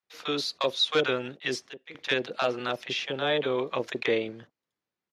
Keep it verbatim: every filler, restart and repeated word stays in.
Rufus of Sweden is depicted as an aficionado of the game.